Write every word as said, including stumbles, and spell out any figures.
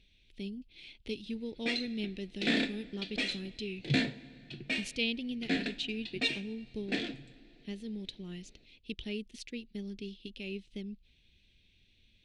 thing that you will all remember though you won't love it as I do. And standing in that attitude which old Ball has immortalized, he played the street melody he gave them